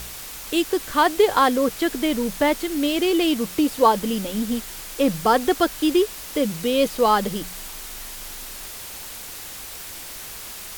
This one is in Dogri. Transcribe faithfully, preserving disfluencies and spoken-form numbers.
इक खाद्य आलोचक दे रूपै च मेरे लेई रुट्टी सोआदली नेईं ही। एह् बद्ध पक्की दी ते बेसोआद ही।